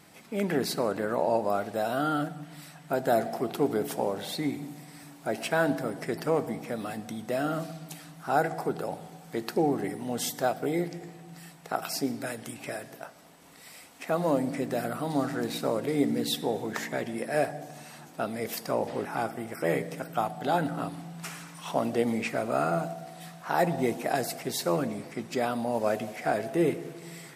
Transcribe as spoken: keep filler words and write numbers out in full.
این رساله را آورده‌اند و در کتب فارسی و چند تا کتابی که من دیدم هر کدام به طور مستقل تقسیم بندی کردم. کما اینکه در همان رساله مصباح الشریعه و مفتاح الحقیقه که قبلا هم خوانده می شود، هر یک از کسانی که جمع آوری کرده